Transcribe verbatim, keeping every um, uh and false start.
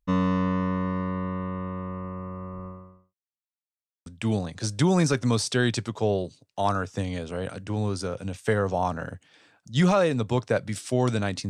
Dueling, because dueling is like the most stereotypical honor thing is, right? A duel is a, an affair of honor. You highlight in the book that before the nineteen